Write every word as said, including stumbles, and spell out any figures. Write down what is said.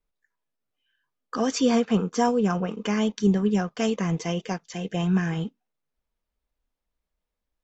嗰次喺坪洲友榮街見到有雞蛋仔格仔餅賣